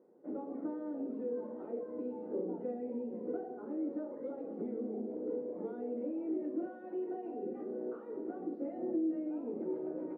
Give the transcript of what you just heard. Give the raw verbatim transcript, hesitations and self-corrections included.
From Sanchez, I speak so gay, but I'm just like you. My name is Lani May. I'm from Chennai.